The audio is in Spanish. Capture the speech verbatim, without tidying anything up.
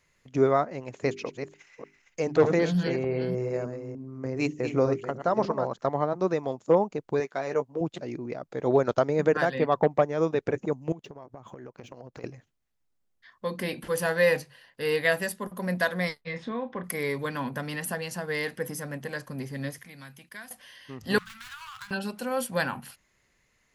llueva en exceso. Entonces, eh, me dices, ¿lo descartamos o no? Estamos hablando de monzón, que puede caeros mucha lluvia, pero bueno, también es verdad que va Vale. acompañado de precios mucho más bajos en lo que son hoteles. Ok, pues a ver, eh, gracias por comentarme eso, porque bueno, también está bien saber precisamente las condiciones climáticas. Lo Ujú. primero, a nosotros, bueno.